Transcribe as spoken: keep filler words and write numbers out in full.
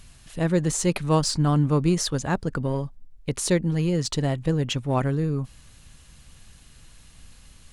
If ever the sic vos non vobis was applicable, it certainly is to that village of Waterloo.